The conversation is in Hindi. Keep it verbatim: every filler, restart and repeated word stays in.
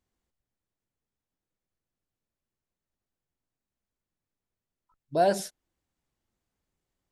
बस